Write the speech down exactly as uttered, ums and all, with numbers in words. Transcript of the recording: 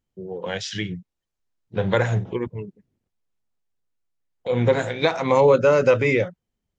وعشرين. ده امبارح بتقول. امبارح لا، ما هو ده ده بيع.